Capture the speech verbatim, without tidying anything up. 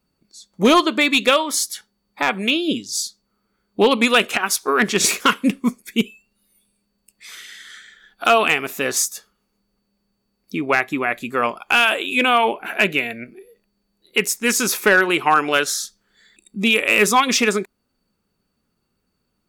Will the baby ghost have knees? Will it be like Casper and just kind of be... Oh, Amethyst. You wacky, wacky girl. Uh, you know, again, it's this is fairly harmless. The As long as she doesn't